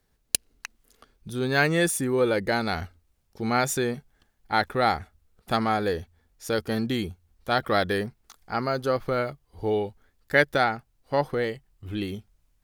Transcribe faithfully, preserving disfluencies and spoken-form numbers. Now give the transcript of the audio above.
Dunyanye siwo le Ghana, Kumasi, Accra, Tamale, Sekondi, Takoradi, Amedzroƒe, Ho, Keta, Xɔxɔe, Ʋli.